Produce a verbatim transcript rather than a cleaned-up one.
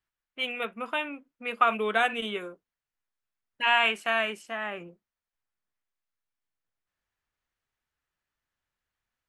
จริงแบบไม่ค่อยมีความรู้ด้านนี้เยอะใช่ใช่ใช่